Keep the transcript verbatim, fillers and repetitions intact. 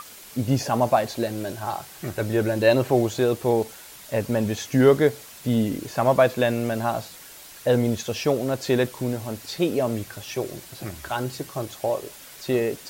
i de samarbejdslande, man har. Mm. Der bliver blandt andet fokuseret på, at man vil styrke de samarbejdslande, man har, administrationer til at kunne håndtere migration, altså mm. grænsekontrol, til,